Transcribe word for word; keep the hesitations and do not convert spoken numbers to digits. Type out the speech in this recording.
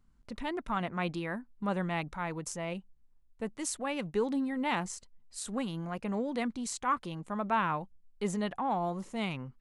Depend upon it, my dear, Mother Magpie would say, that this way of building your nest, swinging like an old empty stocking from a bough, isn't at all the thing.